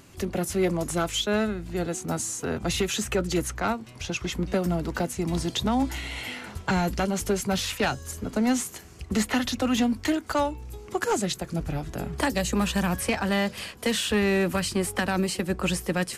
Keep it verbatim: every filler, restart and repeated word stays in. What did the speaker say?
tym pracujemy od zawsze. Wiele z nas, właściwie wszystkie od dziecka, przeszłyśmy pełną edukację muzyczną, a dla nas to jest nasz świat. Natomiast wystarczy to ludziom tylko pokazać tak naprawdę. Tak, Asiu, masz rację, ale też y, właśnie staramy się wykorzystywać